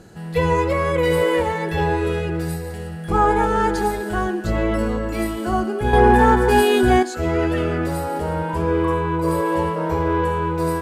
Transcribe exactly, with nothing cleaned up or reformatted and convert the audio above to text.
Gyönyörűen ég, karácsonykám csillog, villog, mint a fényes ég.